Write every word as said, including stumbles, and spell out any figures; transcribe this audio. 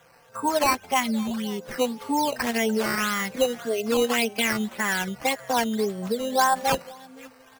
คู่รักกันดีเป็นคู่ภรรยาเธอเผยในรายการสามแซ่บตอนหนึ่งด้วยว่าไม่